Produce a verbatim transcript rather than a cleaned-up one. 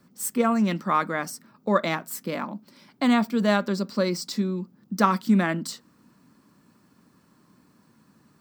scaling in progress, or at scale. And after that, there's a place to document